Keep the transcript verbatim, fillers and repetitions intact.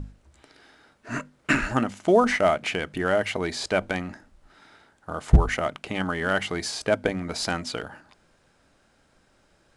On a four-shot chip, you're actually stepping, or a four-shot camera, you're actually stepping the sensor.